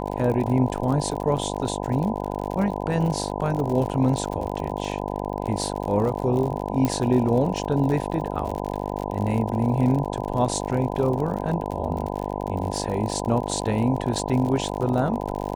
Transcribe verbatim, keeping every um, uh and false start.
carried him twice across the stream, where it bends by the waterman's cottage, his coracle easily launched and lifted out, enabling him to pass straight over and on, in his haste not staying to extinguish the lamp,